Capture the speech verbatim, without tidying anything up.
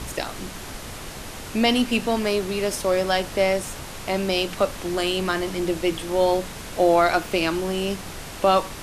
It's dumb. Many people may read a story like this and may put blame on an individual or a family, but